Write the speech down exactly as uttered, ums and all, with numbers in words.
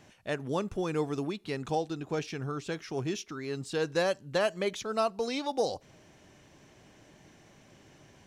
at one point over the weekend called into question her sexual history and said that that makes her not believable.